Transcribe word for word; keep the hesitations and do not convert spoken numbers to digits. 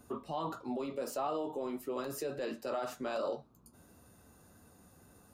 punk muy pesado con influencias del thrash metal.